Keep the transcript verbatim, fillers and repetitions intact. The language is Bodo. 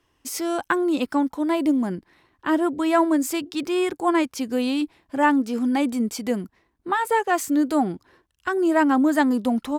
सो आंनि एकाउन्टखौ नायदोंमोन आरो बैयाव मोनसे गिदिर गनायथि गैयै रां दिहुन्नाय दिन्थिदों। मा जागासिनो दं? आंनि राङा मोजाङै दंथ'?